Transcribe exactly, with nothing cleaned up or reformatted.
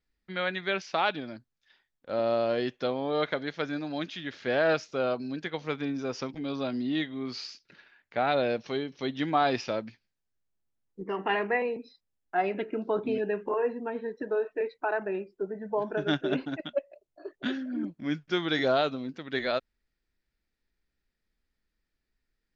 meu aniversário, né? Ah, então eu acabei fazendo um monte de festa, muita confraternização com meus amigos. Cara, foi, foi demais, sabe? Então, parabéns. Ainda que um pouquinho depois, mas já te dou os seus parabéns. Tudo de bom para você. Muito obrigado, muito obrigado.